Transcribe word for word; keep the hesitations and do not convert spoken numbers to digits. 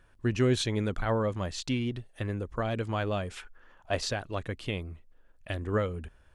Rejoicing in the power of my steed and in the pride of my life, I sat like a king, and rode.